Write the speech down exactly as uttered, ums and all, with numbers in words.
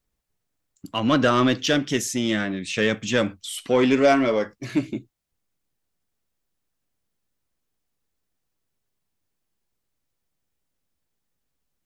Ama devam edeceğim kesin yani. Şey yapacağım. Spoiler verme bak.